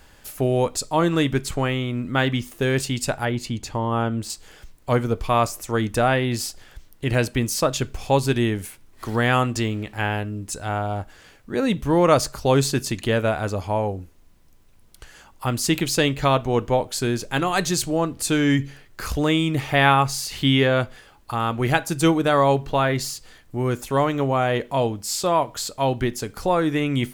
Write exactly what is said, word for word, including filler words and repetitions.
fought only between maybe thirty to eighty times over the past three days. It has been such a positive grounding and uh, really brought us closer together as a whole. I'm sick of seeing cardboard boxes, and I just want to clean house here. Um, we had to do it with our old place. We were throwing away old socks, old bits of clothing. You